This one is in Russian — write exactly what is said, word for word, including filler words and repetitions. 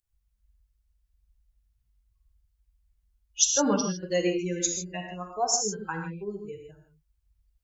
Что можно подарить девочкам пятого класса на каникулы лета?